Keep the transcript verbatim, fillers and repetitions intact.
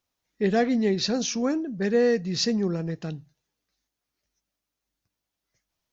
Eragina izan zuen bere diseinu lanetan.